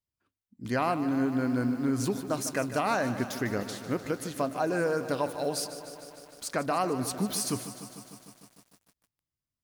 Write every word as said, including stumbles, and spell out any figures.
Ja, 'ne 'ne 'ne 'ne Sucht nach Skandalen getriggert, ne? Plötzlich waren alle darauf aus, Skandale und Scoops zu